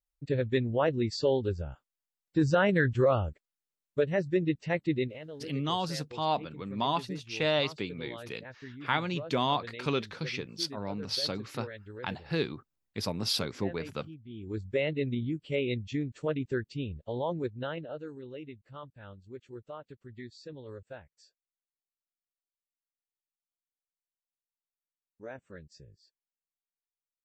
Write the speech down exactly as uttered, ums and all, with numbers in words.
to have been widely sold as a designer drug, but has been detected in analytical in Niles' apartment when Martin's chair is being moved in. How many dark-coloured cushions are on the sofa, and who is on the sofa with them? M A P V was banned in the U K in June twenty thirteen, along with nine other related compounds which were thought to produce similar effects. References